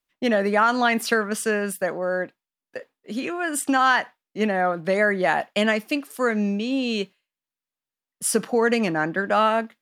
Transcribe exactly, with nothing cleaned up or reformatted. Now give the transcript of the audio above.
you know, the online services that were, he was not, you know, there yet. And I think for me, supporting an underdog